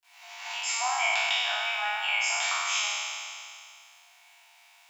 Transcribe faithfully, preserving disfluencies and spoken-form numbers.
It's more than thinking earning money as an option.